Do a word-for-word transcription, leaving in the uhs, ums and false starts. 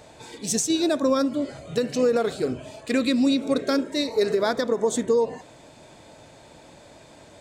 y se siguen aprobando dentro de la región. Creo que es muy importante el debate a propósito